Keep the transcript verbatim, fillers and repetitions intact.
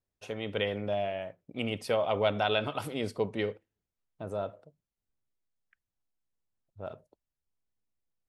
Se mi prende, inizio a guardarla e non la finisco più. Esatto. Esatto.